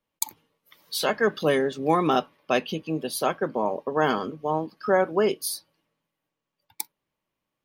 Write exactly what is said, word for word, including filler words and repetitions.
Soccer players warm up by kicking the soccer ball around while the crowd waits.